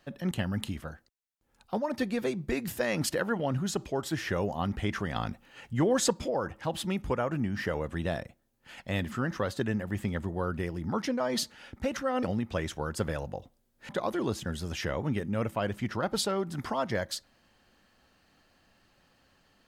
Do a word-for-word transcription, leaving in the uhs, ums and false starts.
and Cameron Kiefer. I wanted to give a big thanks to everyone who supports the show on Patreon. Your support helps me put out a new show every day. And if you're interested in Everything Everywhere Daily merchandise, Patreon is the only place where it's available. To other listeners of the show and get notified of future episodes and projects,